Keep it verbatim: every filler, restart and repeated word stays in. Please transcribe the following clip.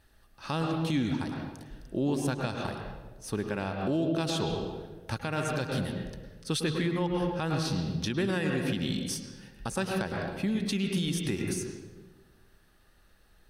阪急杯、大阪杯、それから桜花賞、宝塚記念、そして冬の阪神ジュベナイルフィリーズ、朝日杯フューチリティステークス。